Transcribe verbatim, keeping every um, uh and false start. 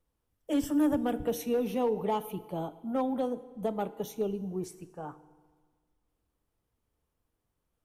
És una demarcació geogràfica, no una demarcació lingüística.